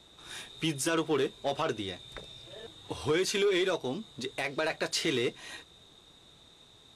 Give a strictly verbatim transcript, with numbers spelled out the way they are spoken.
পিৎজার উপরে অফার দিয়ে। হয়েছিল এই রকম যে একবার একটা ছেলে